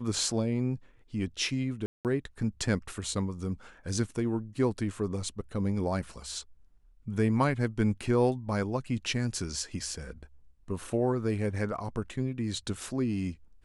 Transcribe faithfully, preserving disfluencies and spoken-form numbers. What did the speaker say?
the slain, he achieved a great contempt for some of them, as if they were guilty for thus becoming lifeless. They might have been killed by lucky chances, he said, before they had had opportunities to flee